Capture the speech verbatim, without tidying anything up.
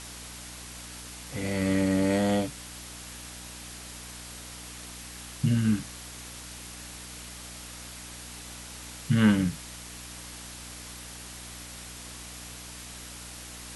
へえ。うん。うん。